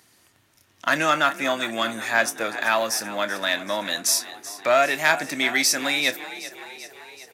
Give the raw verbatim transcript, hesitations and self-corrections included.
I know I'm not the only one who has those Alice in Wonderland moments, but it happened to me recently. If